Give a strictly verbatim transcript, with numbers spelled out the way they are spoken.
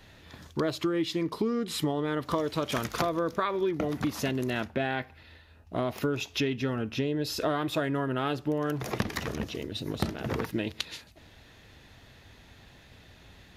Restoration includes small amount of color touch on cover. Probably won't be sending that back. Uh, first, J. Jonah Jameson, or I'm sorry, Norman Osborn. Jonah Jameson, what's the matter with me?